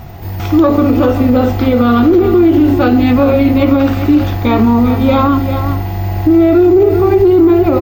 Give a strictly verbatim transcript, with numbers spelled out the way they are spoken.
Svokruša si zaspievala, neboj, že sa neboj, neboj, strička moja, veru my pôjdeme